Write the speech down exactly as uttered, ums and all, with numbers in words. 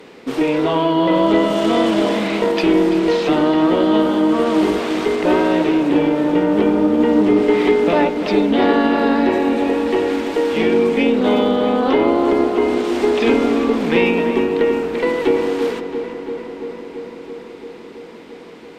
belong to somebody new, but tonight you belong to me.